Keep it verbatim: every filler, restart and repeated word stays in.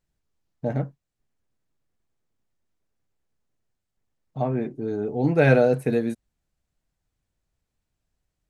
Aha. Abi e, onu da herhalde televizyon